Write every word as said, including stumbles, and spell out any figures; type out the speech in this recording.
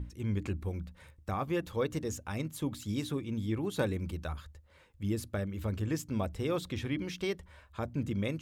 im Mittelpunkt. Da wird heute des Einzugs Jesu in Jerusalem gedacht. Wie es beim Evangelisten Matthäus geschrieben steht, hatten die Menschen